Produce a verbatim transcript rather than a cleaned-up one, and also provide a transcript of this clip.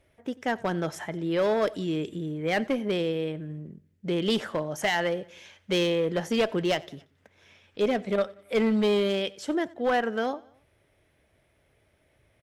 cuando salió y de, y de antes de, del hijo, o sea, de, de los Siria Kuriaki. Era, pero él me, yo me acuerdo